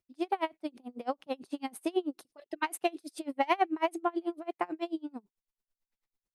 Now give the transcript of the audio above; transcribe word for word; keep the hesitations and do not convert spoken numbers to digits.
direto, entendeu? Quentinho assim, que quanto mais quente tiver, mais molinho vai estar meinho.